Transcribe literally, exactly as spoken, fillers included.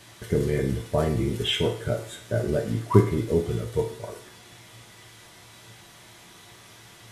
I recommend finding the shortcuts that let you quickly open a bookmark.